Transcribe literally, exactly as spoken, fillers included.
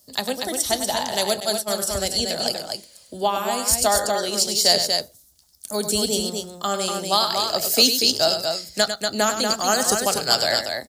I wouldn't I pretend that, and I wouldn't want to pretend that either. Like, like why start a relationship or dating on a lie of faking, of not, not, not being honest with one another?